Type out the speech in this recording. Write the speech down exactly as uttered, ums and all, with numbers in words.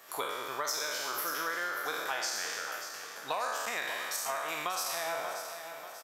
Equip the residential refrigerator with ice maker. Large panels are a must-have